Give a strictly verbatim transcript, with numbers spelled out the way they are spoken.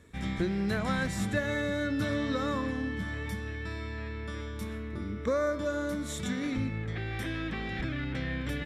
And now I stand alone on Bourbon Street.